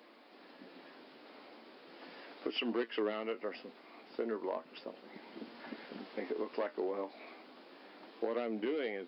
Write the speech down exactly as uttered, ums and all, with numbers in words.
Put some bricks around it or some cinder block or something. Make it look like a well. What I'm doing is